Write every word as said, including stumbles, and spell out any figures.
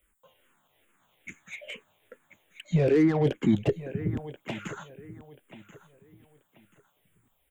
Yerra-yawen-t-id.